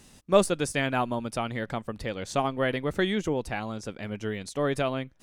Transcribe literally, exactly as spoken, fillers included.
Most of the standout moments on here come from Taylor's songwriting, with her usual talents of imagery and storytelling.